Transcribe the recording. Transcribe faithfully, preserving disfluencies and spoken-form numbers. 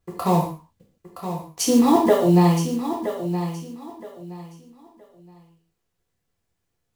cò cò chim hót đậu nành chim hót đậu nành chim hót đậu nành chim hót đậu nành